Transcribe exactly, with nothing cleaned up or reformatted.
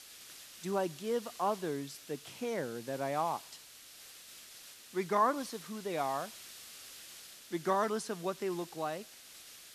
Do I give others the care that I ought? Regardless of who they are, regardless of what they look like,